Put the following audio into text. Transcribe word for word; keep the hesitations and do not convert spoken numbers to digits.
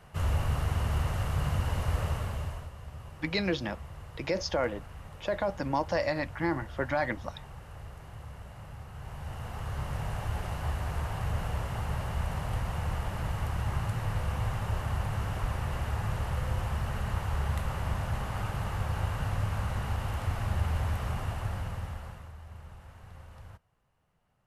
Beginner's note. To get started, check out the multi-edit grammar for Dragonfly.